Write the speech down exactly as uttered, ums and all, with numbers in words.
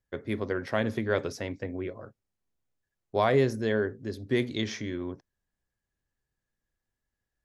of people that are trying to figure out the same thing we are. Why is there this big issue